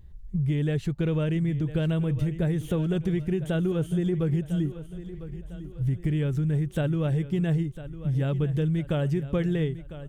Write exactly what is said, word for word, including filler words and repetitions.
गेल्या शुक्रवारी मी दुकानामध्ये काही सवलत विक्री चालू असलेली बघितली. विक्री अजूनही चालू आहे की नाही याबद्दल मी काळजीत पडले.